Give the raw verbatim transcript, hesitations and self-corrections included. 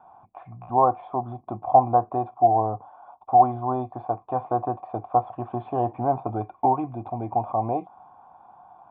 tu dois, tu sois obligé de te prendre la tête pour, euh, pour y jouer, que ça te casse la tête, que ça te fasse réfléchir, et puis même ça doit être horrible de tomber contre un mec.